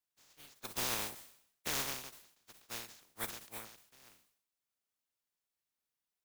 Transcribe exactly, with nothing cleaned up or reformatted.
the blow to the place where they're going to be.